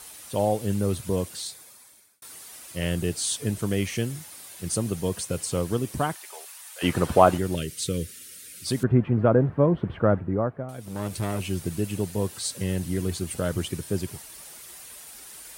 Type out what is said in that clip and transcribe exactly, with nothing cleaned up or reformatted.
It's all in those books. And it's information in some of the books that's uh, really practical that you can apply to your life. So secret teachings dot info, subscribe to the archive, montages, the digital books, and yearly subscribers get a physical.